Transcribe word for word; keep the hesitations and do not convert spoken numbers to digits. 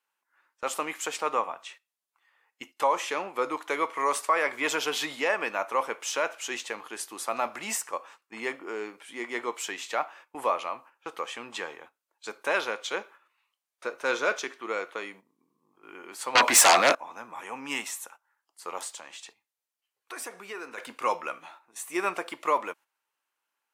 Zaczną ich prześladować. I to się według tego proroctwa, jak wierzę, że żyjemy na trochę przed przyjściem Chrystusa, na blisko Jego, Jego przyjścia, uważam, że to się dzieje. Że te rzeczy, te, te rzeczy, które tutaj są opisane, one mają miejsce coraz częściej. To jest jakby jeden taki problem. Jest jeden taki problem.